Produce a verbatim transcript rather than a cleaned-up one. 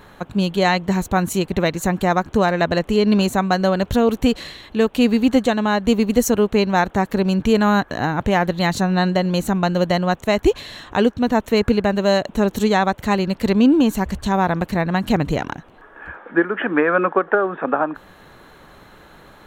මියගේ එක් දහස් පන්සියයකට වැඩි සංඛ්‍යාවක් තුවාල ලැබලා තියෙන්නේ. මේ සම්බන්ධ වන ප්‍රවෘත්ති ලෝකයේ විවිධ ජනමාධ්‍ය විවිධ ස්වරූපයෙන් වාර්තා කරමින් තියෙනවා. අපේ ආදරණීය ආශානන් දැන් මේ සම්බන්ධව දැනුවත්ව ඇති. අලුත්ම තත්ත්වයේ පිළිබඳව තොරතුරු යාවත් කාලීන කරමින් මේ සාකච්ඡාව ආරම්භ කරන්න මම කැමතියි. අමල් දිල්ලුක්ෂ මේ වෙනකොට සඳහන්